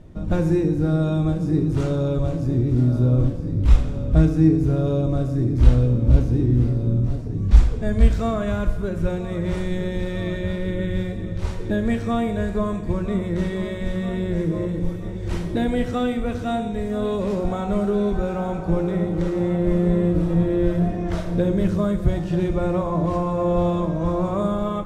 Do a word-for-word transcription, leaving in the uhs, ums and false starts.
Aziza, Aziza, Aziza, Aziza, Aziza, Aziza. میخوای حرف بزنی، نمیخوای نگام کنی، نمیخوای بخندی و منو رو برام کنی، نمیخوای فکری برام